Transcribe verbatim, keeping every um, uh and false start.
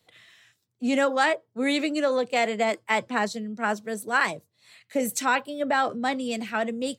you know what? We're even going to look at it at, at Passion and Prosperous Live, because talking about money and how to make